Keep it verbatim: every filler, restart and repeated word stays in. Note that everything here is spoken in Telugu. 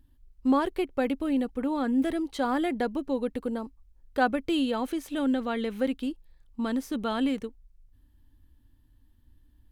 మార్కెట్ పడిపోయినప్పుడు అందరం చాలా డబ్బు పోగొట్టుకున్నాం కాబట్టి ఈ ఆఫీసులో ఉన్న వాళ్ళెవ్వరికీ మనసు బాలేదు.